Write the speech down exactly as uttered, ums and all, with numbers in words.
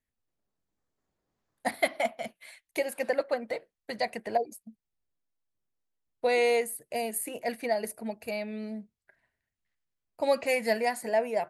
¿Quieres que te lo cuente? Pues ya que te la viste. Pues eh, sí, el final es como que, mm, como que ella le hace la vida